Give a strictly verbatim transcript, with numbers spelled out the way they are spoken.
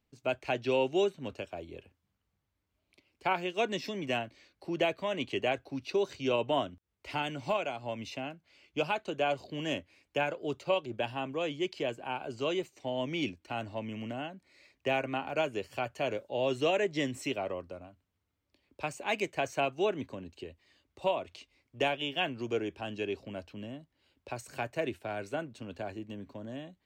و تجاوز متغیره. تحقیقات نشون میدن کودکانی که در کوچه و خیابان تنها رها میشن یا حتی در خونه در اتاقی به همراه یکی از اعضای فامیل تنها میمونن در معرض خطر آزار جنسی قرار دارن. پس اگه تصور میکنید که پارک دقیقاً روبروی پنجره خونتونه، پس خطری فرزندتون رو تهدید نمیکنه